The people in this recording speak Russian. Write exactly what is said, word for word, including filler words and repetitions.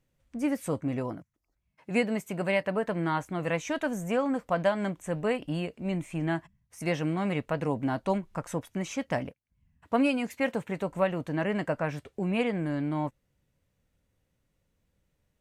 девятьсот миллионов. Ведомости говорят об этом на основе расчетов, сделанных по данным ЦБ и Минфина. В свежем номере подробно о том, как, собственно, считали. По мнению экспертов, приток валюты на рынок окажет умеренную, но